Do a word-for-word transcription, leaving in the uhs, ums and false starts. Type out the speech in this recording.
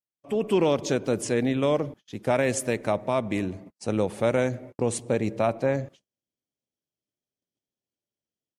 tuturor cetățenilor și care este capabil să le ofere prosperitate